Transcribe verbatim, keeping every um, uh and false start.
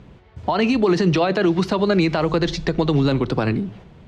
অনেকেই বলেছেন জয় তার উপস্থাপনা নিয়ে তারকাদের ঠিকঠাক মতো মূল্যায়ন করতে পারেনি।